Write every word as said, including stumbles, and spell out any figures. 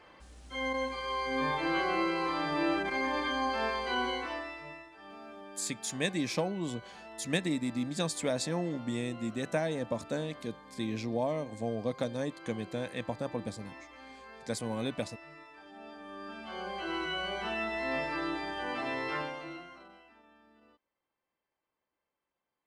C'est que tu mets des choses, tu mets des, des, des mises en situation ou bien des détails importants que tes joueurs vont reconnaître comme étant importants pour le personnage. À ce moment-là, le personnage.